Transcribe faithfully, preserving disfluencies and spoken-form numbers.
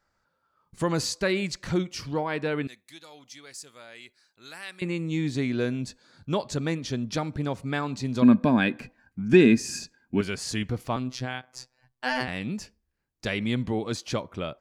From a stagecoach rider in the good old U S of A, lambing in New Zealand, not to mention jumping off mountains on a bike, this was a super fun chat. And Damien brought us chocolate.